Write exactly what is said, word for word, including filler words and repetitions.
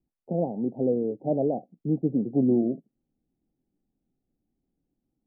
ข้างหลังมีทะเลแค่นั้นแหละนี่คือสิ่งที่กูรู้